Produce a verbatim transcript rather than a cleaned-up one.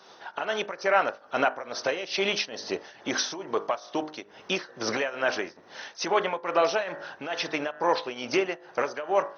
Она не про тиранов, она про настоящие личности, их судьбы, поступки, их взгляды на жизнь. Сегодня мы продолжаем начатый на прошлой неделе разговор